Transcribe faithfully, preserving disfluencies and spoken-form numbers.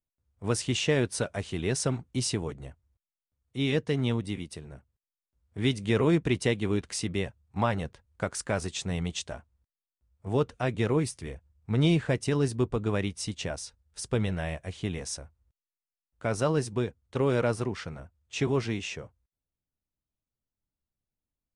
восхищаются Ахиллесом и сегодня. И это неудивительно. Ведь герои притягивают к себе, манят, как сказочная мечта. Вот о геройстве мне и хотелось бы поговорить сейчас, вспоминая Ахиллеса. Казалось бы, Троя разрушена, чего же еще?